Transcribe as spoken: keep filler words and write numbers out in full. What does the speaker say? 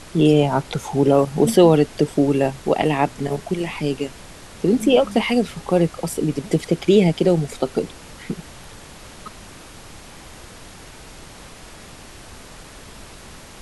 ياه على الطفولة وصور الطفولة وألعابنا وكل حاجة. طب انتي ايه أكتر حاجة بتفكرك أصلا بت- بتفتكريها كده ومفتقدة؟